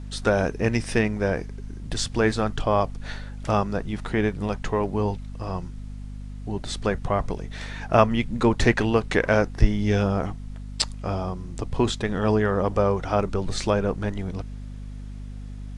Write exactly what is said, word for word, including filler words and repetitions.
so that anything that displays on top um, that you've created in Electora will um, will display properly. Um, you can go take a look at the uh, um, the posting earlier about how to build a slide out menu in